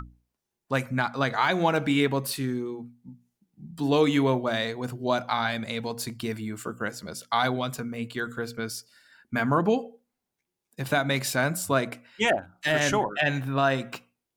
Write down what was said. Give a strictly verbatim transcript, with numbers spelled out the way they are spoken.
Like not like I want to be able to blow you away with what I'm able to give you for Christmas. I want to make your Christmas memorable, if that makes sense. Like, yeah, for and, sure. And like,